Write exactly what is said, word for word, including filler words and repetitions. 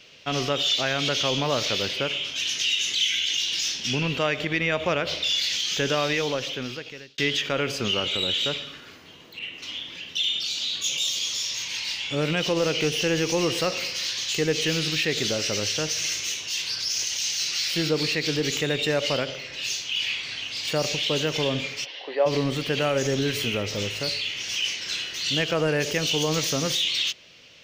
Ayağınızda, ayağında kalmalı arkadaşlar. Bunun takibini yaparak tedaviye ulaştığınızda kelepçeyi çıkarırsınız arkadaşlar. Örnek olarak gösterecek olursak kelepçemiz bu şekilde arkadaşlar. Siz de bu şekilde bir kelepçe yaparak çarpık bacak olan yavrunuzu tedavi edebilirsiniz arkadaşlar. Ne kadar erken kullanırsanız